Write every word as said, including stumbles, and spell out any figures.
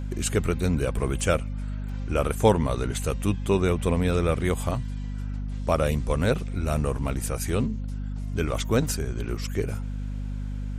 es que pretende aprovechar la reforma del Estatuto de Autonomía de La Rioja para imponer la normalización del vascuence, del euskera.